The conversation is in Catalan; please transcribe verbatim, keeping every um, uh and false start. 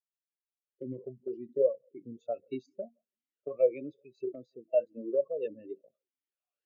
Com a compositor i concertista corregué en les principals ciutats d'Europa i Amèrica.